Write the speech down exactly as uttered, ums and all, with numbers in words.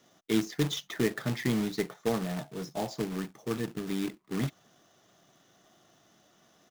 A switch to a country music format was also reportedly briefly